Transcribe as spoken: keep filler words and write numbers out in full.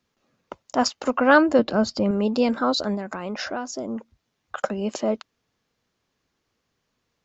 Das Programm wird aus dem Medienhaus an der Rheinstraße in Krefeld